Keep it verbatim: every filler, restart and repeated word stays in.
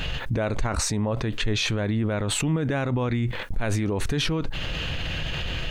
در تقسیمات کشوری و رسوم درباری پذیرفته شد